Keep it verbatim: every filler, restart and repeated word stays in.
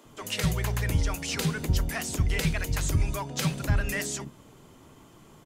또 키워 왜곡된 이정표를 비춰 뱃속에 가득 차 숨은 걱정 또 다른 내 속